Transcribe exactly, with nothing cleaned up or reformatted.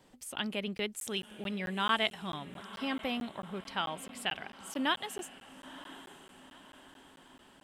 tips on getting good sleep when you're not at home, like camping or hotels, et cetera. So not necessarily